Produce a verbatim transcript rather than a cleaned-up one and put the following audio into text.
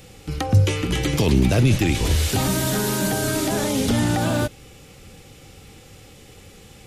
Con Dani Trigo.